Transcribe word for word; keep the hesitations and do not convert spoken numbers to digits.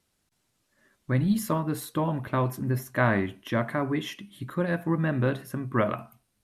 When he saw the storm clouds in the sky, Jaka wished he could have remembered his umbrella.